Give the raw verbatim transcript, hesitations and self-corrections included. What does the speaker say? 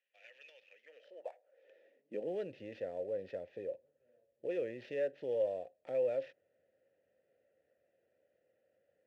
Evernote 用户吧，有个问题想要问一下 Phil， 我有一些做 iOS